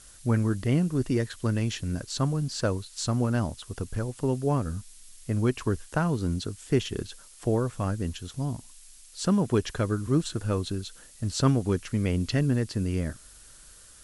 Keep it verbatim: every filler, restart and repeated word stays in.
When we're damned with the explanation that someone soused someone else with a pailful of water, in which were thousands of fishes four or five inches long, some of which covered roofs of houses, and some of which remained ten minutes in the air.